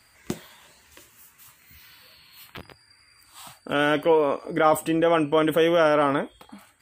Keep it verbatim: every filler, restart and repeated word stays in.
ഗ്രാഫ്റ്റിൻ്റെ one point five വയറാണ്.